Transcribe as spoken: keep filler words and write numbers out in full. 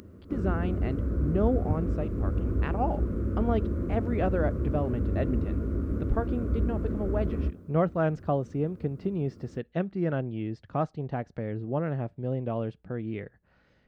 design and no on-site parking at all. Unlike every other development in Edmonton, the parking did not become a wedge issue. Northlands Coliseum continues to sit empty and unused, costing taxpayers one point five million dollars per year.